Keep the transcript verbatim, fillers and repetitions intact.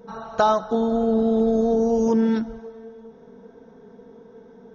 تتقون